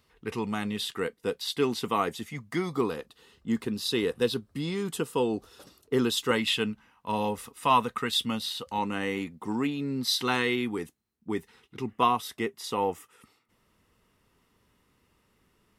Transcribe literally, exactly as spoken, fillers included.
little manuscript that still survives. If you Google it, you can see it. There's a beautiful illustration of Father Christmas on a green sleigh with with little baskets of